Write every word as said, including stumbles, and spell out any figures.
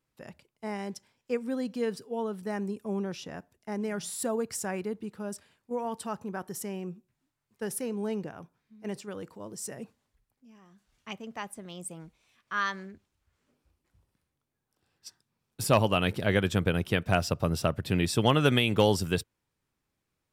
And it really gives all of them the ownership, and they are so excited because we're all talking about the same, the same lingo, mm-hmm. and it's really cool to see. Yeah, I think that's amazing. Um, so hold on, I, I got to jump in. I can't pass up on this opportunity. So one of the main goals of this